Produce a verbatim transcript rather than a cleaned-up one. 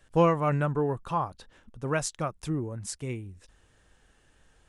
Four of our number were caught, but the rest got through unscathed.